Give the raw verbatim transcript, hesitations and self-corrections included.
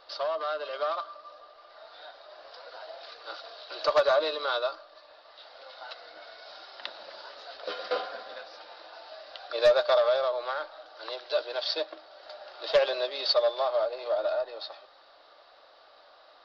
صواب هذه العبارة انتقد عليه لماذا؟ إذا ذكر غيره معه أن يبدأ بنفسه لفعل النبي صلى الله عليه وعلى آله وصحبه.